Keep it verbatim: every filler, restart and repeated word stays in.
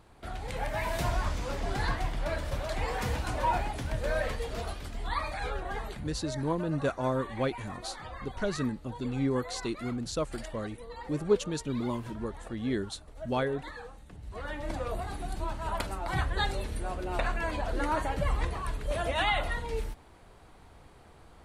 Missus Norman de R. Whitehouse, the president of the New York State Women's Suffrage Party, with which Mister Malone had worked for years, wired,